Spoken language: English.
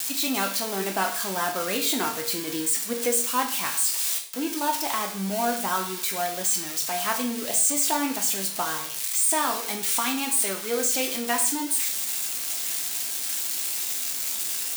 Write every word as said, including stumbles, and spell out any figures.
reaching out to learn about collaboration opportunities with this podcast. We'd love to add more value to our listeners by having you assist our investors buy, sell, and finance their real estate investments